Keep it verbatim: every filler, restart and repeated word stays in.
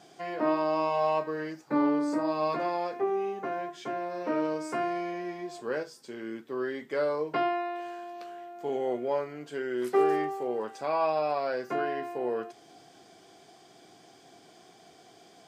Breathe Hosanna in excelsis. Rest, two, three, go. Four, one, two, three, four, tie, three, four.